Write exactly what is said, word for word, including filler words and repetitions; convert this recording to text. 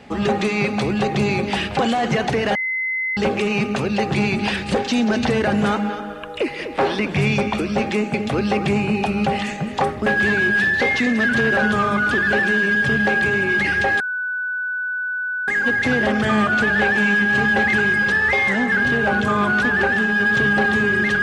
भूल गई भूल गई भला जा तेरा भूल गई भूल गई सच्ची मैं तेरा नाम भूल गई भूल गई भूल गई भूल गई सच्ची मैं तेरा नाम भूल गई भूल गई तेरा नाम भूल गई भूल गई तेरा नाम भूल गई भूल गई।